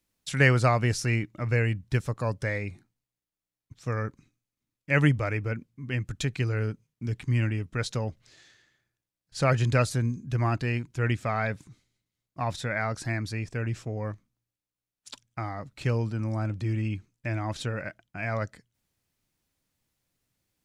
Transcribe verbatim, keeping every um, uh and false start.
Yesterday was obviously a very difficult day for everybody, but in particular the community of Bristol. Sergeant Dustin DeMonte, thirty-five, Officer Alex Hamsey, thirty-four, uh, killed in the line of duty, and Officer Alec